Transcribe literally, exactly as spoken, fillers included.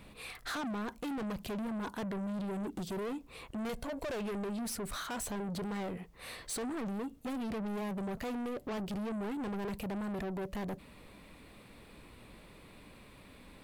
Hama ina makiria ma andũ milioni igĩrĩ na tongoragio nĩ Yusuf Hassan Jumair. Somali yagĩire wĩyathi mwaka-inĩ wa ngiri ĩmwe na magana kenda ma mĩrongo ĩtandatũ.